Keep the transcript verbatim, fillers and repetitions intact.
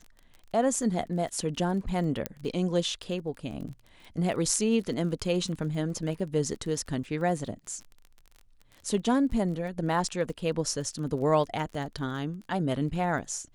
Edison had met Sir John Pender, the English cable king, and had received an invitation from him to make a visit to his country residence. Sir John Pender, the master of the cable system of the world at that time, I met in Paris,